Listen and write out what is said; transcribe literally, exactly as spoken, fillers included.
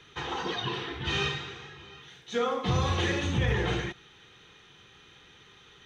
Jump up and down.